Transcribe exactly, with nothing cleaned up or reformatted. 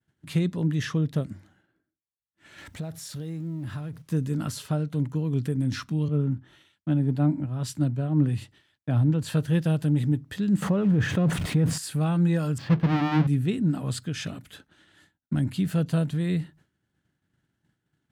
Cape um die Schultern. Platzregen harkte den Asphalt und gurgelte in den Spurrillen. Meine Gedanken rasten erbärmlich. Der Handelsvertreter hatte mich mit Pillen vollgestopft. Jetzt war mir, als hätte man mir die Venen ausgeschabt. Mein Kiefer tat weh.